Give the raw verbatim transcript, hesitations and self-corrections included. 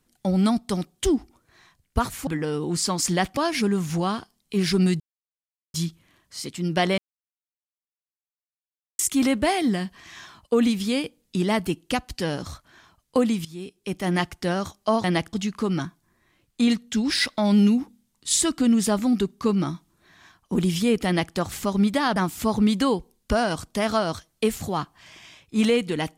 On entend tout. Parfois, au sens latin, je le vois et je me dis « c'est une baleine ». Est-ce qu'il est belle ? Olivier, il a des capteurs. Olivier est un acteur hors un acteur du commun. Il touche en nous ce que nous avons de commun. Olivier est un acteur formidable, un formido, peur, terreur, effroi. Il est de la